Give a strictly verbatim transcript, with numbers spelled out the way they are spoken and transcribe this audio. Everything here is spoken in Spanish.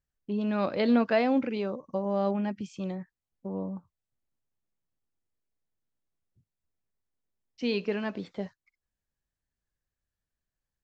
Y no, él no cae a un río o a una piscina. O... Sí, quiero una pista.